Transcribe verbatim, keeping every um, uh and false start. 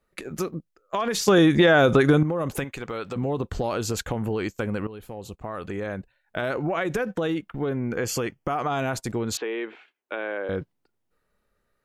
The, honestly, yeah, like the more I'm thinking about it, the more the plot is this convoluted thing that really falls apart at the end. Uh, what I did like when it's like Batman has to go and save uh,